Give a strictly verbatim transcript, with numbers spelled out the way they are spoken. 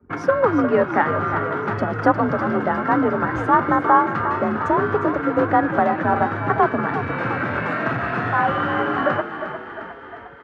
Sungguh menggiurkan. Cocok untuk dihidangkan di rumah saat Natal dan cantik untuk diberikan kepada kerabat atau teman.